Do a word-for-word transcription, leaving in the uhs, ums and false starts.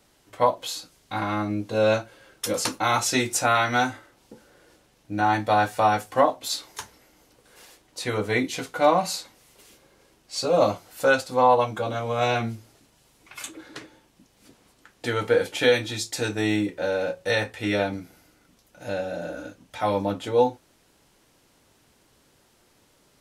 props, and uh, we've got some R C Timer nine by five props, two of each of course. So first of all I'm going to um, do a bit of changes to the uh, A P M uh, power module.